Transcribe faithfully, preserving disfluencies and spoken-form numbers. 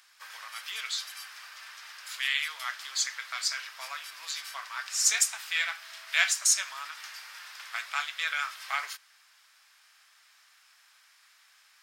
do coronavírus, veio aqui o secretário Sérgio Paulo nos informar que sexta-feira desta semana vai estar liberando para o